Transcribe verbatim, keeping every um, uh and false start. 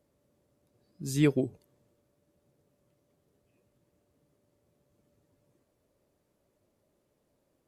Zéro.